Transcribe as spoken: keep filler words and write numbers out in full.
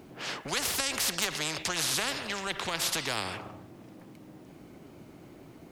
With thanksgiving, present your request to God.